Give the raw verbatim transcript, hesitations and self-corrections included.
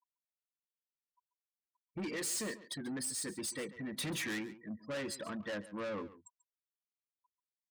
He is sent to the Mississippi State Penitentiary and placed on death row.